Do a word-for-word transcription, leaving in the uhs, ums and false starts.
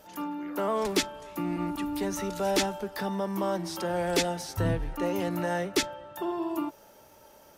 No, mm, you can't see, but I've become a monster. Lost every day and night.